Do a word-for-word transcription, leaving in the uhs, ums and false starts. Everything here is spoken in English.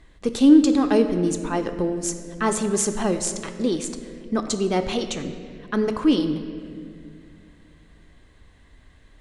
The king did not open these private balls, as he was supposed, at least, not to be their patron, and the queen,